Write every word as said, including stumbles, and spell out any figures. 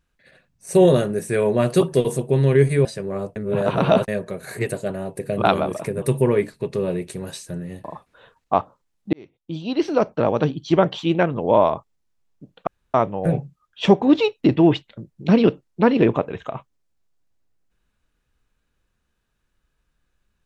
そうなんですよ。まあちょっとそこの旅費をしてもらってもらうのは迷惑がかけたかなって感じまあまあまあ。なんですけど、ところ行くことができましたね。あ、あで、イギリスだったら私一番気になるのは、あの、はい。食事ってどうし、何を、何が良かったですか？